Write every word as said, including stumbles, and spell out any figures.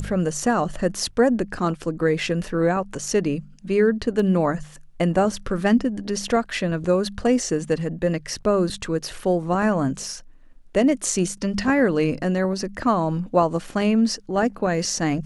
from the south had spread the conflagration throughout the city, veered to the north, and thus prevented the destruction of those places that had been exposed to its full violence. Then it ceased entirely, and there was a calm, while the flames likewise sank